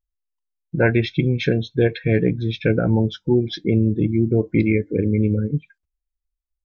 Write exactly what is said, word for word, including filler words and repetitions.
The distinctions that had existed among schools in the Edo period were minimized.